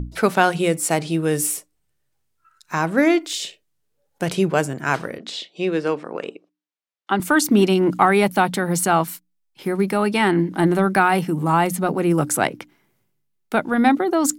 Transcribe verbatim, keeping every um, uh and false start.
profile, he had said he was average, but he wasn't average. He was overweight. On first meeting, Aria thought to herself, here we go again, another guy who lies about what he looks like. But remember those